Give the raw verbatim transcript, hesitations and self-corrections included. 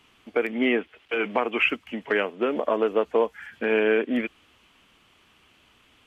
Camper nie jest bardzo szybkim pojazdem, ale za to i